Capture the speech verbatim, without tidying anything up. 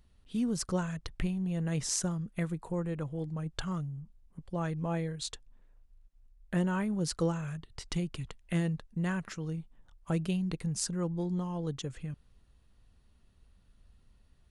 "He was glad to pay me a nice sum every quarter to hold my tongue," replied Myers. "And I was glad to take it, and, naturally, I gained a considerable knowledge of him."